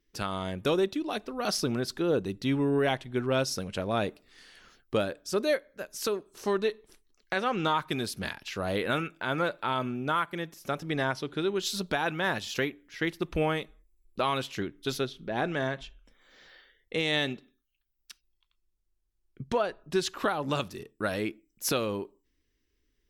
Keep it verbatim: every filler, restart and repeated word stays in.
time. Though they do like the wrestling when it's good. They do react to good wrestling, which I like. But so there, so for the as I'm knocking this match, right? And I'm I'm not, I'm knocking it. It's not to be an asshole because it was just a bad match. Straight straight to the point. The honest truth. Just a bad match. And but this crowd loved it, right? So